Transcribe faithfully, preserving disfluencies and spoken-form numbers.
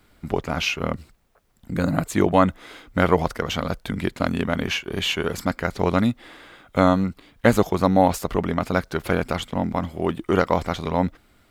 pótlás generációban, mert rohadt kevesen lettünk hirtelen nyilván, és, és ezt meg kell oldani. Ez okozza ma azt a problémát a legtöbb fejlett társadalomban, hogy öreg a társadalom,